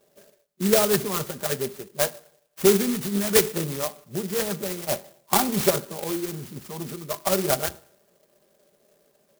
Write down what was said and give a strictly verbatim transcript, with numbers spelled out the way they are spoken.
İlave varsa kaydedecekler. Sözün için ne bekleniyor? Bu C H P'ye hangi şartta oy verirsin sorusunu da arayarak